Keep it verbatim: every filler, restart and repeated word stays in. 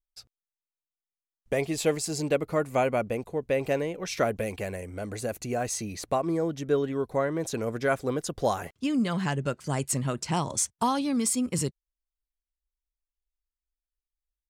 Banking services and debit card provided by Bancorp Bank N A or Stride Bank N A. Members F D I C. Spot me eligibility requirements and overdraft limits apply. You know how to book flights and hotels. All you're missing is a